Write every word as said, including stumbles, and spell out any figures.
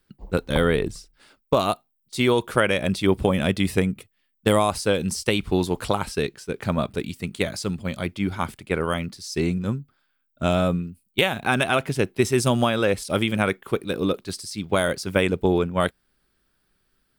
that there is. But to your credit and to your point, I do think there are certain staples or classics that come up that you think, yeah, at some point I do have to get around to seeing them. Um, yeah, and like I said, this is on my list. I've even had a quick little look just to see where it's available and where I